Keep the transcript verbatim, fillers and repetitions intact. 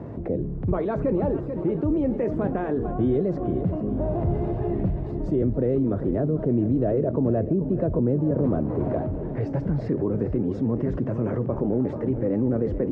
Bailas genial, y tú mientes fatal. ¿Y él es quién? Siempre he imaginado que mi vida era como la típica comedia romántica. ¿Estás tan seguro de ti mismo? Te has quitado la ropa como un stripper en una despedida.